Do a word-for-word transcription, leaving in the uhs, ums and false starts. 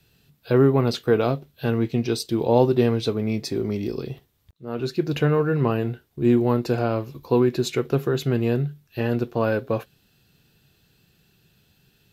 Everyone has crit up, and we can just do all the damage that we need to immediately. Now just keep the turn order in mind. We want to have Chloe to strip the first minion and apply a buff.